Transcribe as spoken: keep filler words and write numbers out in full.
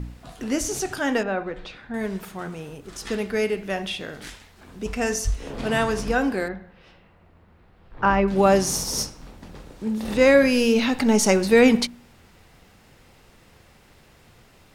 This is a kind of a return for me. It's been a great adventure because when I was younger, I was very, how can I say, I was very